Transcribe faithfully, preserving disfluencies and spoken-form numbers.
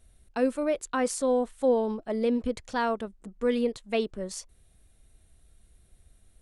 Over it I saw form a limpid cloud of the brilliant vapours.